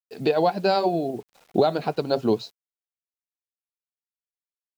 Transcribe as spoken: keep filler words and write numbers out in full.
بيع واحده و... واعمل حتى منها فلوس.